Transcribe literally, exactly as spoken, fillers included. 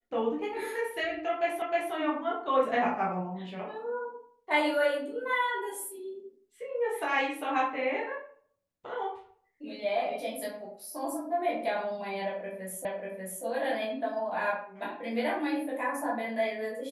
Tudo que aconteceu, ele tropeçou, tropeçou em alguma coisa. Ela tava longe, ó. Caiu aí do nada, assim. Sim, eu saí sorrateira, pronto. Mulher, eu tinha que ser um pouco sonsa também, porque a mamãe era professora, professora, né? Então a, a primeira mãe que ficava sabendo da